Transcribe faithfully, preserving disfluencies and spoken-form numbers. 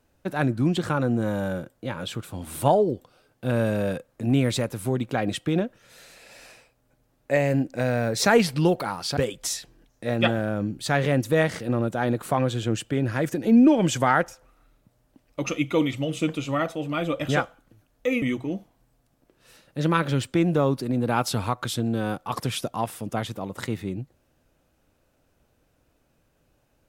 uiteindelijk doen. Ze gaan een, uh, ja, een soort van val uh, neerzetten voor die kleine spinnen. En uh, zij is het lokaas, zij beet. En ja. uh, zij rent weg en dan uiteindelijk vangen ze zo'n spin. Hij heeft een enorm zwaard. Ook zo'n iconisch Monster zwaard volgens mij. Zo echt ja. zo één joekel. En ze maken zo'n spin dood en inderdaad, ze hakken zijn uh, achterste af, want daar zit al het gif in.